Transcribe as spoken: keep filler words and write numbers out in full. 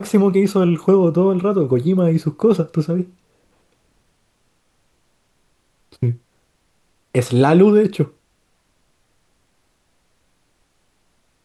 máximo que hizo el juego todo el rato, Kojima y sus cosas, ¿tú sabes? Sí. Es Lalu, de hecho.